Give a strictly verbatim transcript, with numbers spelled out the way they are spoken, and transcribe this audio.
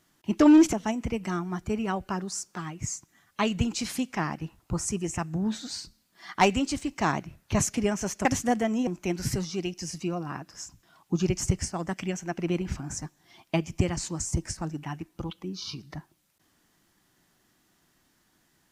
Então, o ministério vai entregar um material para os pais a identificarem possíveis abusos, a identificarem que as crianças estão, a cidadania tendo seus direitos violados. O direito sexual da criança na primeira infância é de ter a sua sexualidade protegida.